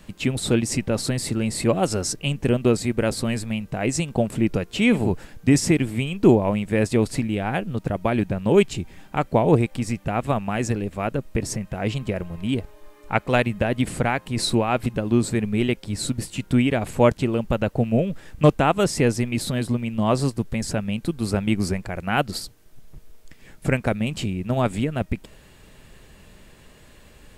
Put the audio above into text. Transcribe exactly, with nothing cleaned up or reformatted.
e tinham solicitações silenciosas, entrando as vibrações mentais em conflito ativo, desservindo, ao invés de auxiliar no trabalho da noite, a qual requisitava a mais elevada percentagem de harmonia. A claridade fraca e suave da luz vermelha que substituíra a forte lâmpada comum, notava-se as emissões luminosas do pensamento dos amigos encarnados. Francamente, não havia na pequena